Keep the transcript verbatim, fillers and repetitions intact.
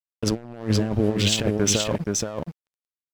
As one more example, we'll just check this out. Check this out.